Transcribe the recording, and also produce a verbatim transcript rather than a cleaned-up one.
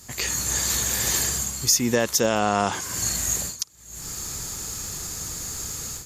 We see that uh,